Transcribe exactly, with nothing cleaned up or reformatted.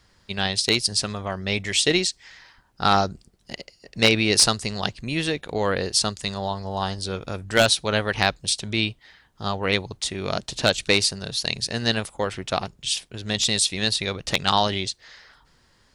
United States in some of our major cities. Uh, maybe it's something like music, or it's something along the lines of, of dress, whatever it happens to be. Uh, we're able to uh, to touch base in those things. And then, of course, we talked, just was mentioning this a few minutes ago, but technologies.